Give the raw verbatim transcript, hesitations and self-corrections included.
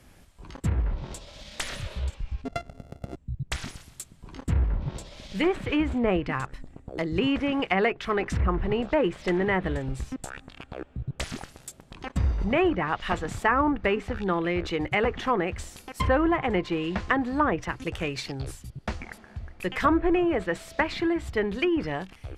This is Nadap, a leading electronics company based in the Netherlands. Nadap has a sound base of knowledge in electronics, solar energy and light applications. The company is a specialist and leader